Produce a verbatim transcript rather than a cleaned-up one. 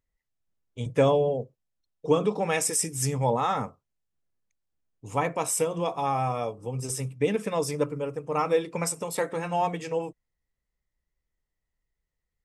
Então, quando começa a se desenrolar, vai passando a, a- vamos dizer assim, que bem no finalzinho da primeira temporada, ele começa a ter um certo renome de novo